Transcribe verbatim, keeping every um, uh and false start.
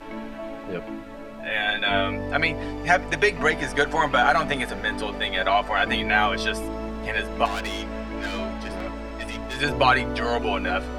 Yep. And um, I mean, have, the big break is good for him, but I don't think it's a mental thing at all for him. I think now it's just, can his body, you know, just is, he, is his body durable enough